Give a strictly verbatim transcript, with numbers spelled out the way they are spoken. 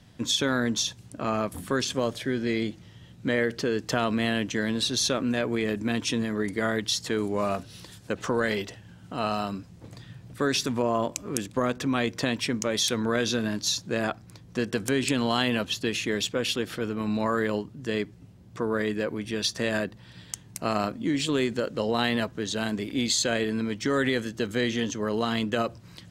Concerns, uh, first of all, through the mayor to the town manager, and this is something that we had mentioned in regards to uh, the parade. Um, first of all, it was brought to my attention by some residents that the division lineups this year, especially for the Memorial Day parade that we just had, uh, usually the, the lineup is on the east side, and the majority of the divisions were lined up